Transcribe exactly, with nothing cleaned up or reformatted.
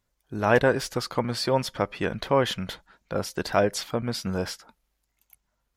Leider ist das Kommissionspapier enttäuschend, da es Details vermissen lässt.